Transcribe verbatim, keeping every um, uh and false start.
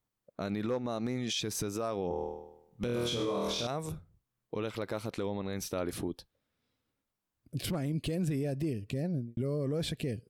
אני לא מאמין שסזארו בטח שלא עכשיו הולך לקחת לרומן ריינס את האליפות. תשמע, אם כן זה יהיה אדיר, כן? אני לא, לא אשקר.